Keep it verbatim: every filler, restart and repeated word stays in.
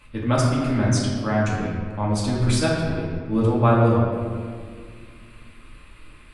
It must be commenced gradually, almost imperceptibly, little by little.